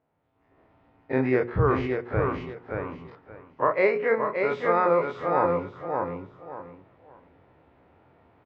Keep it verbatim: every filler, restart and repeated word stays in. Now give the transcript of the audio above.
in the accursed thing. For Achan, the son of Carmi,